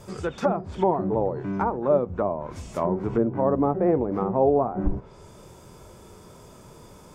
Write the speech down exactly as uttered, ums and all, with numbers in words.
The tough, smart lawyer. I love dogs. Dogs have been part of my family my whole life.